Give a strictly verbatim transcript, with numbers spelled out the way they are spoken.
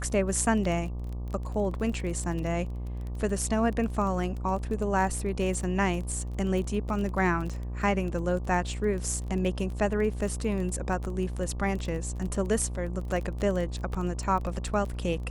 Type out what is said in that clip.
next day was Sunday, a cold, wintry Sunday, for the snow had been falling all through the last three days and nights, and lay deep on the ground, hiding the low-thatched roofs and making feathery festoons about the leafless branches, until Lisford looked like a village upon the top of a twelfth cake.